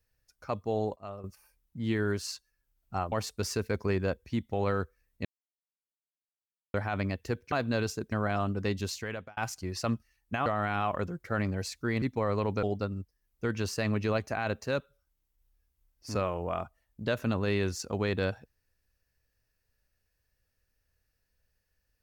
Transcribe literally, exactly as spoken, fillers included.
a couple of years, uh, more specifically, that people are, you know, they're having a tip. I've noticed it around, they just straight up ask you. Some now are out or they're turning their screen. People are a little bit old and they're just saying, would you like to add a tip? Mm-hmm. So uh, definitely is a way to